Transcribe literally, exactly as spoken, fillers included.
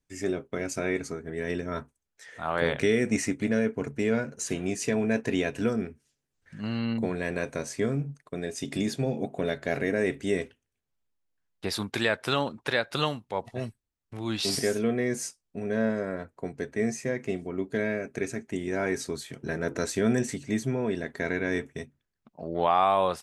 Si se lo puede saber, socio, mira, ahí le va. A ¿Con ver. qué disciplina deportiva se inicia una triatlón? mm, ¿Con la natación, con el ciclismo o con la carrera de pie? ¿Qué es un triatlón? Triatlón, papu. Uy. Un triatlón es una competencia que involucra tres actividades, socio. La natación, el ciclismo y la carrera de pie. Wow.